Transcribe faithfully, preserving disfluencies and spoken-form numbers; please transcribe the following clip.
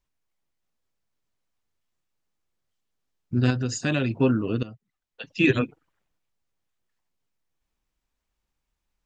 ده ده السالري كله ايه ده؟ ده كتير أوي.